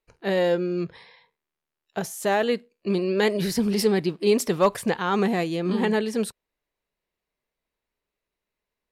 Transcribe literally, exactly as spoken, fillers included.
Øhm, og særligt min mand, jo, som ligesom er de eneste voksne arme herhjemme, mm. han har ligesom